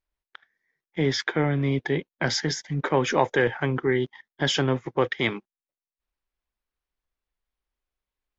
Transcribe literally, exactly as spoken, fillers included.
He is currently the assistant coach of the Hungary national football team.